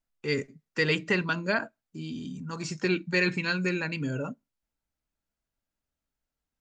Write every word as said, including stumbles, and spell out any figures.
Eh, te leíste el manga y no quisiste el- ver el final del anime, ¿verdad?